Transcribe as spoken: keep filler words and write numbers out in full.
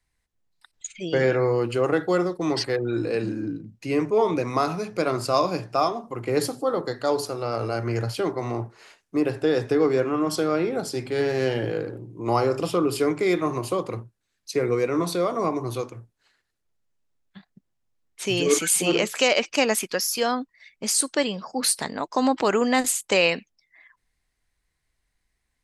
Sí, Pero yo recuerdo como que el, el tiempo donde más desesperanzados estábamos, porque eso fue lo que causa la, la emigración, como, mira, este, este gobierno no se va a ir, así que no hay otra solución que irnos nosotros. Si el gobierno no se va, nos vamos nosotros. sí, Yo sí, sí. recuerdo, Es que, es que la situación es súper injusta, ¿no? Como por unas, este,